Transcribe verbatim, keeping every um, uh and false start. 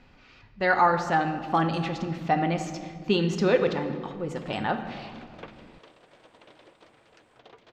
There are some fun, interesting feminist themes to it, which I'm always a fan of.